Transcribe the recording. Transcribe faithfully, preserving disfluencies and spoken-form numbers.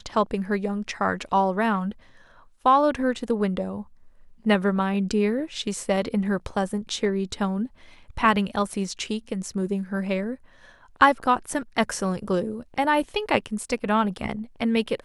helping her young charge all round, followed her to the window. "Never mind, dear," she said in her pleasant, cheery tone, patting Elsie's cheek and smoothing her hair. "I've got some excellent glue, and I think I can stick it on again and make it